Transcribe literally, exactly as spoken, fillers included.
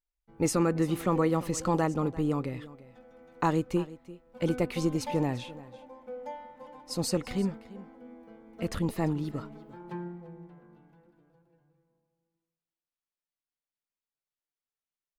Mais son mode de vie flamboyant fait scandale dans le pays en guerre. Arrêtée, elle est accusée d'espionnage. Son seul crime ? Être une femme libre.